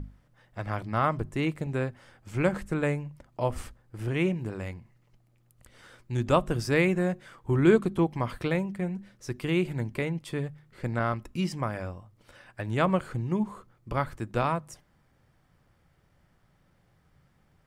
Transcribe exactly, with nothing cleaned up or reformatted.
En haar naam betekende vluchteling of vreemdeling. Nu dat terzijde, hoe leuk het ook mag klinken, ze kregen een kindje genaamd Ismaël. En jammer genoeg bracht de daad